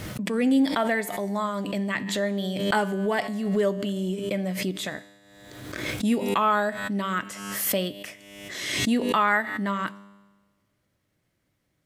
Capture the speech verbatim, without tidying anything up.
bringing others along in that journey of what you will be in the future. You are not fake. You are not